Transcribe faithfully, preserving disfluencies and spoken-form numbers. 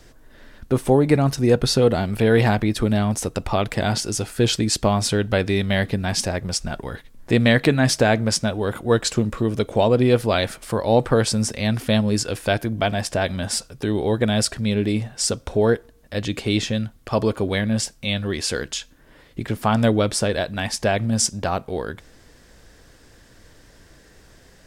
Before we get on to the episode, I'm very happy to announce that the podcast is officially sponsored by the American Nystagmus Network. The American Nystagmus Network works to improve the quality of life for all persons and families affected by nystagmus through organized community, support, education, public awareness, and research. You can find their website at nystagmus dot org.